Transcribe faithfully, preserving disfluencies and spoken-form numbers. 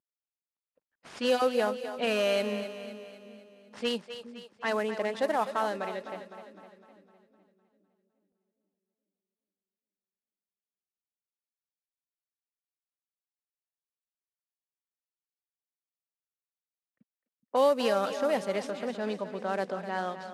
Sí, obvio. Eh, sí, hay buen internet. Yo he trabajado en Bariloche. Obvio, yo voy a hacer eso. Yo me llevo mi computadora a todos lados.